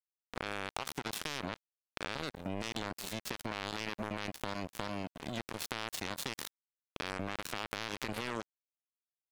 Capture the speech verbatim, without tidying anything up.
uh, achter de schermen. Uh, Nederland ziet zeg maar alleen het moment van, van je prestatie aan zich. Uh, maar het gaat eigenlijk een heel